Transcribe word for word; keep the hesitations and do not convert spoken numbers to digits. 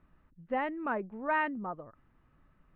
Then my grandmother.